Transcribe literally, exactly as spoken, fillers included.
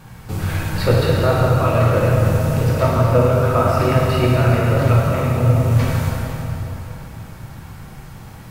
स्वच्छता का पालन करें। इसका मतलब खांसी या छींक आने पर अपने